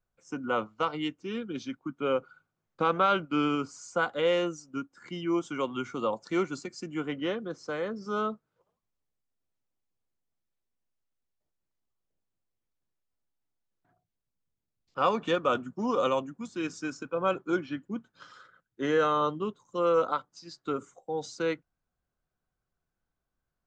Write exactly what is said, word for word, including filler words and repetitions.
C'est de la variété, mais j'écoute euh, pas mal de Saez, de Trio, ce genre de choses. Alors, Trio, je sais que c'est du reggae, mais Saez, euh, ah ok, bah du coup, alors du coup, c'est c'est- c'est pas mal eux que j'écoute. Et un autre euh, artiste français